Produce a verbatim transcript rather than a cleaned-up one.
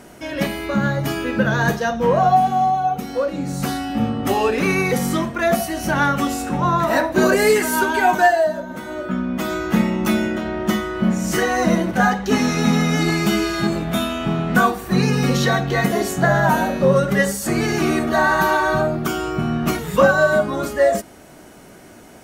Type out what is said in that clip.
Ele faz vibrar de amor, por isso, por isso precisamos conversar. É por isso que eu bebo. Senta aqui, não finja que ainda está adormecida. Vamos descer.